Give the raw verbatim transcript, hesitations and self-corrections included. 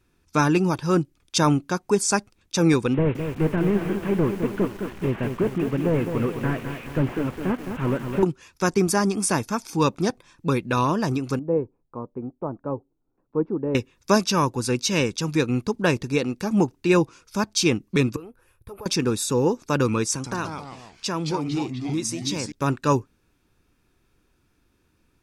và linh hoạt hơn trong các quyết sách trong nhiều vấn đề để tạo nên sự thay đổi tích cực để giải quyết những vấn đề của nội tại, cần sự hợp tác, thảo luận chung và tìm ra những giải pháp phù hợp nhất, bởi đó là những vấn đề có tính toàn cầu. Với chủ đề vai trò của giới trẻ trong việc thúc đẩy thực hiện các mục tiêu phát triển bền vững thông qua chuyển đổi số và đổi mới sáng tạo trong hội nghị nghị sĩ trẻ toàn cầu